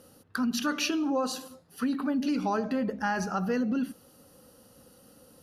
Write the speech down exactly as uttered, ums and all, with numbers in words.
Construction was frequently halted as available